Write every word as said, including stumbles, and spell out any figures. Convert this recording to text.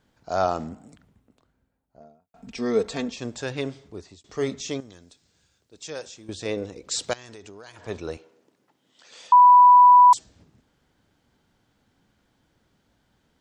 um, uh, drew attention to him with his preaching, and the church he was in expanded rapidly.